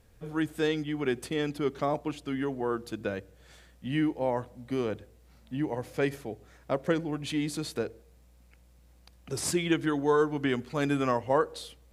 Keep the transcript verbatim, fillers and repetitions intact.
everything you would intend to accomplish through your word today. You are good. You are faithful. I pray, Lord Jesus, that the seed of your word will be implanted in our hearts.